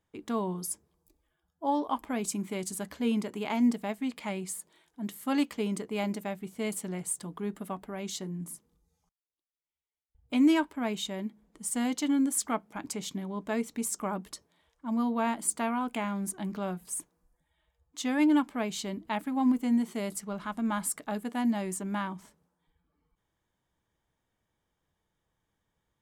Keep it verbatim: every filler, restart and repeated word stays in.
doors. All operating theatres are cleaned at the end of every case and fully cleaned at the end of every theatre list or group of operations. In the operation, the surgeon and the scrub practitioner will both be scrubbed and will wear sterile gowns and gloves. During an operation, everyone within the theatre will have a mask over their nose and mouth.